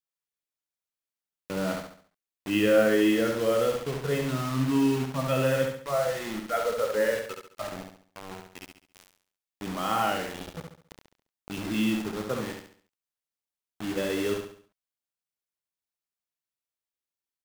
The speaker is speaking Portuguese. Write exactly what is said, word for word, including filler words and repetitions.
É. E aí agora tô treinando com a galera que faz águas abertas, sabe? De margem. Isso, exatamente. E aí eu